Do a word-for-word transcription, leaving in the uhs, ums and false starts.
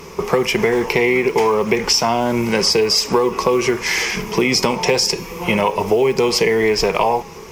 approach a barricade or a big sign that says road closure, please don't test it. You know, avoid those areas at all